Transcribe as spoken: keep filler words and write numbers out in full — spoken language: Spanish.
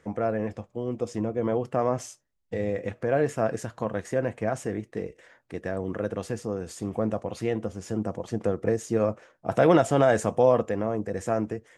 comprar en estos puntos, sino que me gusta más eh, esperar esa- esas correcciones que hace, ¿viste? Que te haga un retroceso de cincuenta por ciento, sesenta por ciento del precio, hasta alguna zona de soporte, ¿no? Interesante.